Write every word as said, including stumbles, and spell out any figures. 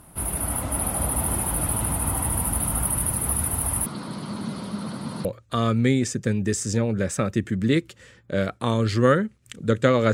En mai, c'était une décision de la santé publique. Euh, en juin, Dr Horacio